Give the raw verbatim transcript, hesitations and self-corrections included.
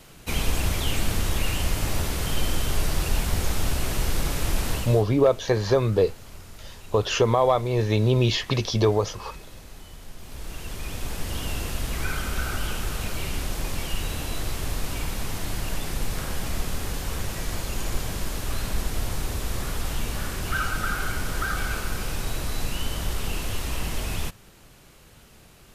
Mówiła przez zęby. Otrzymała między nimi szpilki do włosów.